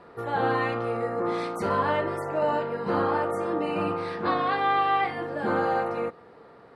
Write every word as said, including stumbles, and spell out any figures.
Find you, time has brought your heart to me. I